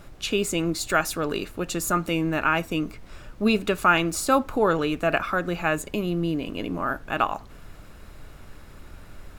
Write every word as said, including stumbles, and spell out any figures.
chasing stress relief, which is something that I think we've defined so poorly that it hardly has any meaning anymore at all.